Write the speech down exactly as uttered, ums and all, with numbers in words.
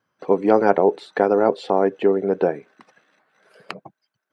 A group of young adults gather outside during the day.